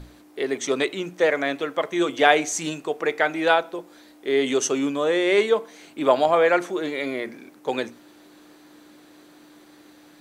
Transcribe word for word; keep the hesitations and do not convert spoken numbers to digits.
elecciones internas dentro del partido. Ya hay cinco precandidatos, eh, yo soy uno de ellos, y vamos a ver al, en el, con el